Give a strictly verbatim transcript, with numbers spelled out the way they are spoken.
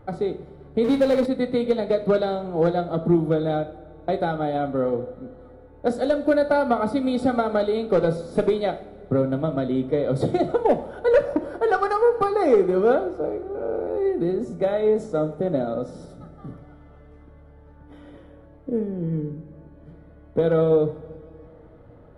Kasi hindi talaga siya titigil hanggat walang, walang approval na, ay tama yan bro. Tapos alam ko na tama kasi minsan mamaliin ko, tapos sabihin niya, bro naman mali kayo. O sabi mo, alam, alam mo naman pala eh, di ba? So, uh, this guy is something else. Pero,